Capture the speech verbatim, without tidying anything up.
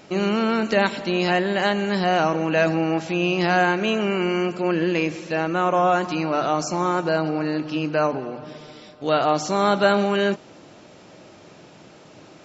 من تحتها الأنهار له فيها من كل الثمرات وأصابه الكبر وأصابه الكبر